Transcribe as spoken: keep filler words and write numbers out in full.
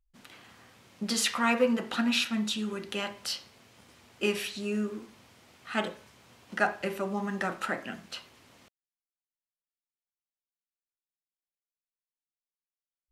describing the punishment you would get if you had got, if a woman got pregnant.